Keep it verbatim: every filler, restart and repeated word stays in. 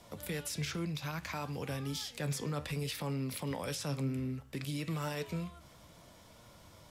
Ob wir jetzt einen schönen Tag haben oder nicht, ganz unabhängig von, von äußeren Begebenheiten.